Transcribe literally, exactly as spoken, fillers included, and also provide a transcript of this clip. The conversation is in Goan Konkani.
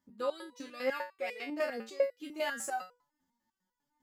दोन जुलयाक कॅलेंडराचेर कितें आसा?